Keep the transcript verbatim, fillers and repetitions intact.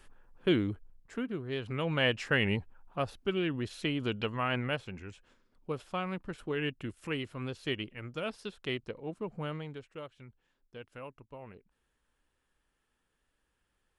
who, true to his nomad training, hospitably received the divine messengers, was finally persuaded to flee from the city and thus escape the overwhelming destruction that fell upon it.